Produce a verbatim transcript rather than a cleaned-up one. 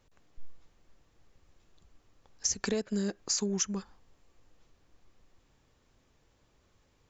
секретная служба